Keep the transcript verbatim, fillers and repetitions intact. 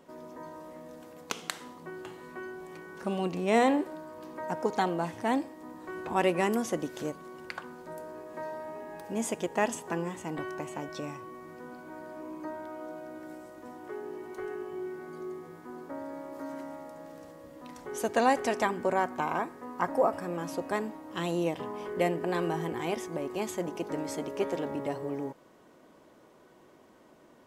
Kemudian aku tambahkan oregano sedikit. Ini sekitar setengah sendok teh saja. Setelah tercampur rata, aku akan masukkan air, dan penambahan air sebaiknya sedikit demi sedikit terlebih dahulu.